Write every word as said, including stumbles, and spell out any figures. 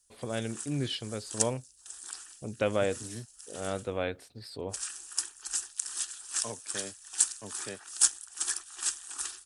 von einem indischen Restaurant und der war Mhm. jetzt, äh, der war jetzt nicht so. Okay, okay.